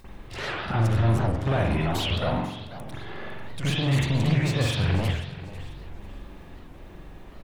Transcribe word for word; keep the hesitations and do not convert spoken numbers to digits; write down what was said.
aan het Rembrandtplein in Amsterdam. Tussen negentien drieënzestig en